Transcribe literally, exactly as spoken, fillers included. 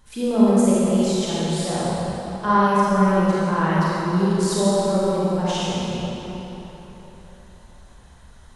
Few moments they faced each other so, eyes burning into eyes with renewed soul-provoking questioning.